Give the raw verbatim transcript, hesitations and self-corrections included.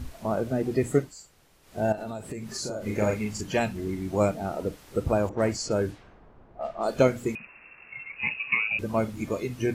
might have made a difference. Uh, and I think certainly going into January we weren't out of the, the playoff race, so uh, I don't think the moment he got injured